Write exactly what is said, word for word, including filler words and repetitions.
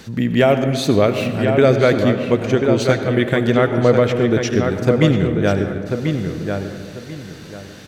Bir yardımcısı var. Yani yardımcısı biraz belki var. bakacak yani olsak Amerikan Genelkurmay Başkanı da çıkabilir. Tabii bilmiyorum yani. Tabii bilmiyorum yani.